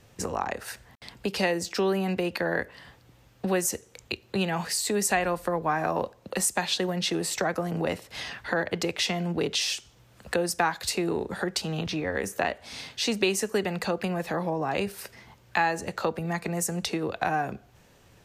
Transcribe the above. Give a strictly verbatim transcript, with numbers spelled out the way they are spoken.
he's alive, because Julian Baker was, you know, suicidal for a while, especially when she was struggling with her addiction, which goes back to her teenage years, that she's basically been coping with her whole life as a coping mechanism to uh,